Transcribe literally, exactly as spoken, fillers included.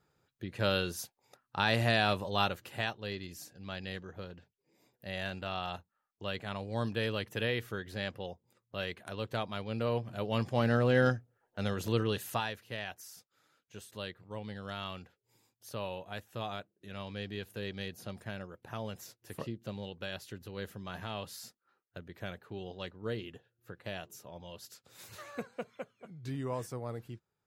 because I have a lot of cat ladies in my neighborhood. And uh, like on a warm day like today, for example, like I looked out my window at one point earlier, and there was literally five cats just like roaming around. So I thought, you know, maybe if they made some kind of repellent to for, keep them little bastards away from my house, that'd be kind of cool, like Raid for cats almost. Do you also want to keep